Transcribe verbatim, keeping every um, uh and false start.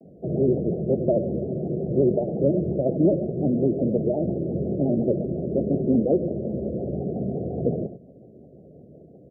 We put that way back then, starting it, and loosened the glass, and the machine out.